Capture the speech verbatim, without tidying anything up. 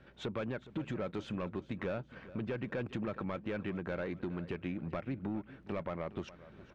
Sebanyak tujuh ratus sembilan puluh tiga menjadikan jumlah kematian di negara itu menjadi empat ribu delapan ratus.